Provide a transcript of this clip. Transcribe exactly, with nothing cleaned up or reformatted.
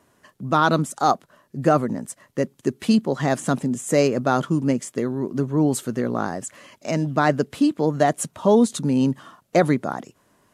bottoms-up governance, that the people have something to say about who makes their the rules for their lives. And by the people, that's supposed to mean everybody.